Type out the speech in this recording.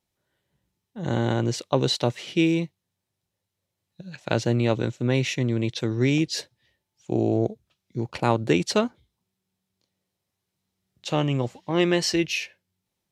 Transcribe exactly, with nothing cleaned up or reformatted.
And there's other stuff here. If it has any other information you need to read for your cloud data. Turning off iMessage.